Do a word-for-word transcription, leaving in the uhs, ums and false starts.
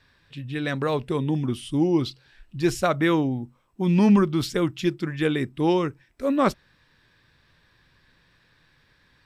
de, de lembrar o teu número SUS, de saber o, o número do seu título de eleitor. Então, nós